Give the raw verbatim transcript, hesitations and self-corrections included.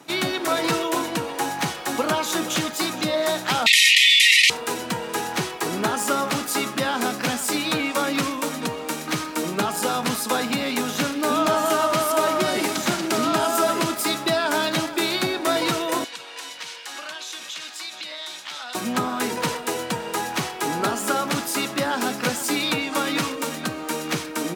Прошепчу тебе, а... назову тебя красивою, назову своею женой, назову своею женой, назову тебя любимою, прошепчу тебе одной, назову тебя красивою.